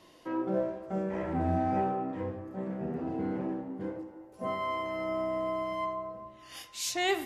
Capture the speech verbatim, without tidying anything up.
Shiv